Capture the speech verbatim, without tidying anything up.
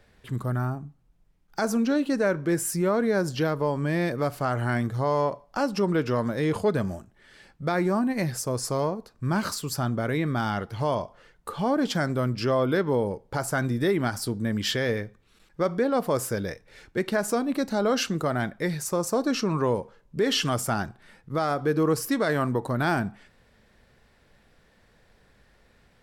میکنم. از اونجایی که در بسیاری از جوامع و فرهنگ‌ها از جمله جامعه خودمون بیان احساسات مخصوصاً برای مردها کار چندان جالب و پسندیده‌ای محسوب نمیشه و بلافاصله به کسانی که تلاش میکنن احساساتشون رو بشناسن و به درستی بیان بکنن